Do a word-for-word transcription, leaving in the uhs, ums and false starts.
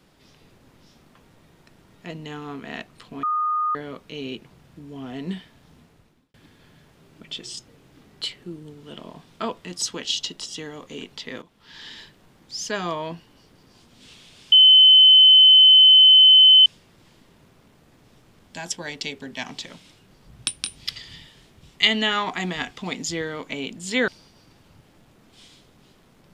And now I'm at zero point zero eight one, which is too little. Oh, it switched to zero point eight two. So that's where I tapered down to. And now I'm at zero point zero eight zero.